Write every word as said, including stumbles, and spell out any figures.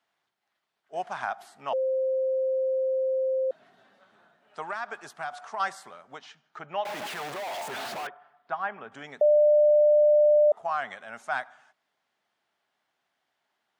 Or perhaps not. The rabbit is perhaps Chrysler, which could not be killed off. It's like Daimler doing it, acquiring it, and in fact,